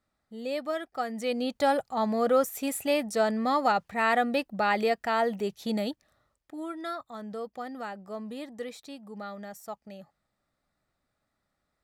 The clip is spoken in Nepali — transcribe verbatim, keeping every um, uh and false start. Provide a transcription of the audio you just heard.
लेबर कन्जेनिटल अमोरोसिसले जन्म वा प्रारम्भिक बाल्यकालदेखि नै पूर्ण अन्धोपन वा गम्भीर दृष्टि गुमाउन सक्ने हो।